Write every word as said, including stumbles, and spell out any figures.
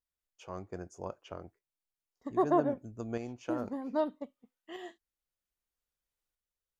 chunk and its let chunk. Even the, the main chunk.